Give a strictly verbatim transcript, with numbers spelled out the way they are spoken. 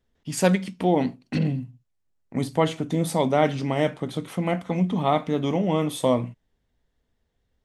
E sabe que, pô, um esporte que eu tenho saudade de uma época, só que foi uma época muito rápida, durou um ano só.